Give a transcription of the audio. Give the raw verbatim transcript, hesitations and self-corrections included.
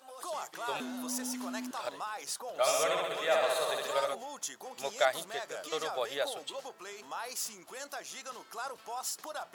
Com a Claro, você se conecta mais com o Claro Multi com quinhentos mega, quinze a ver com Globoplay, mais cinquenta gigas no Claro Pós por apenas